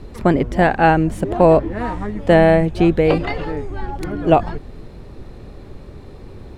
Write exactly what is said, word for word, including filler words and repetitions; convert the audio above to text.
Just wanted to um, support the G B lot.